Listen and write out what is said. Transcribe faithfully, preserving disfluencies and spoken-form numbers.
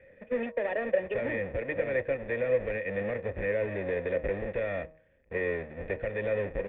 Está bien, permítame dejar de lado, en el marco general de, de la pregunta, eh, dejar de lado por